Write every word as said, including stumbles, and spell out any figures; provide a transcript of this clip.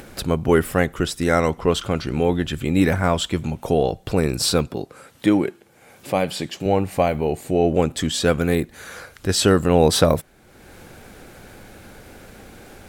To my boy Frank Cristiano, Cross Country Mortgage. If you need a house, give him a call. Plain and simple. Do it. five six one, five oh four, one two seven eight. They're serving all of South.